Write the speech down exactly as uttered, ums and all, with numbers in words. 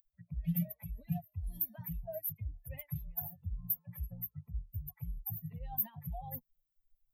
We're fooled by first impression. They're not all